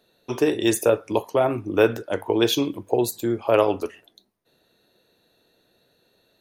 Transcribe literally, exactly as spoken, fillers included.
The difficulty is that Lochlann led a coalition opposed to Haraldr.